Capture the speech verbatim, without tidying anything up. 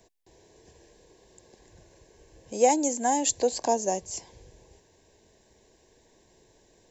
я не знаю что сказать